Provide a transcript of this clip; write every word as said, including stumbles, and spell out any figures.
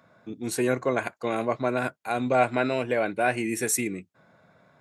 Un un señor con las con ambas manos ambas manos levantadas y dice cine.